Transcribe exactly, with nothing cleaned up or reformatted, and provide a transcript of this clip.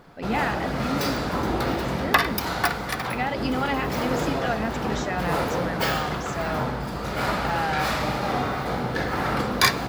But yeah, I got it. You know what I have to do with Steve though? I have to give a shout out to my mom. So, uh,